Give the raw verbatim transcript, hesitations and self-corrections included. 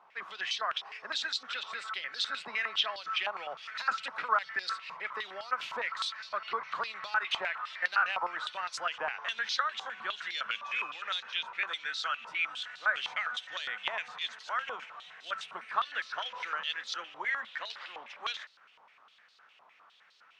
for the Sharks. And this isn't just this game. This is the N H L in general. Has to correct this if they want to fix a good, clean body check and not have a response like that. And the Sharks are guilty of it, too. We're not just pitting this on teams right. the Sharks play against. It's part of what's become the culture, and it's a weird cultural twist.